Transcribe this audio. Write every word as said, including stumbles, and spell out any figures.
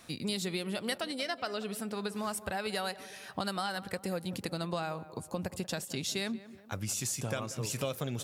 nie, že viem, že mňa to nenapadlo, že by som to vôbec mohla spraviť, ale ona mala napríklad tie hodinky, tak ona bola v kontakte častejšie. A vy ste si tam, vy ste telefónny